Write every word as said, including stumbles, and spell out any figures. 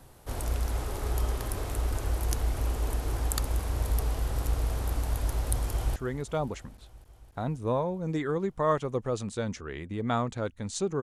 establishments. And though in the early part of the present century the amount had considerably